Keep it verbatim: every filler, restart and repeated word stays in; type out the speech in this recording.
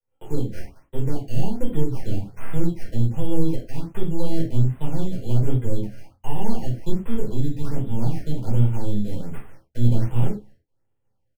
Sleep is that all the good stuff, suits and clothes, activewear, and fine leather goods, all at fifty to eighty percent less than other high-end brands. And the best part?